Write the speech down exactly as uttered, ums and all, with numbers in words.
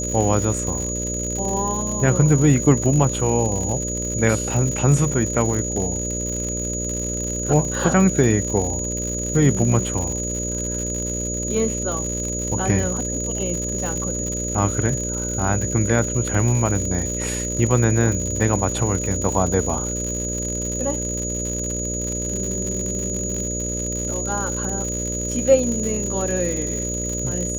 어, 맞았어. 야, 근데 왜 이걸 못 맞춰? 어? 내가 단, 단서도 있다고 했고, 어? 화장대에 있고, 왜 못 맞춰? 이해했어. 오케이. 나는 화장대에 두지 않거든. 아, 그래? 아, 근데 그럼 내가 좀 잘못 말했네. 이번에는 내가 맞춰볼게. 너가 내봐. 그래? 음, 너가 가, 집에 있는 거를 말했어.